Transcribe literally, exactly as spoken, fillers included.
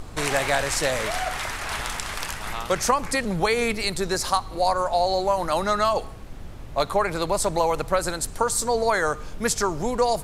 I gotta say. Uh-huh. But Trump didn't wade into this hot water all alone. Oh, no, no. According to the whistleblower, the president's personal lawyer, Mister Rudolph